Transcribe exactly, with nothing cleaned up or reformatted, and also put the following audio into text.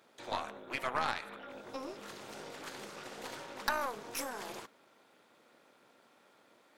Squad, we've arrived. Mm-hmm. Oh, good.